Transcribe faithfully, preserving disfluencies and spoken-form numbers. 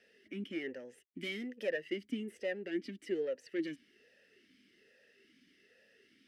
and candles. Then get a fifteen stem bunch of tulips for just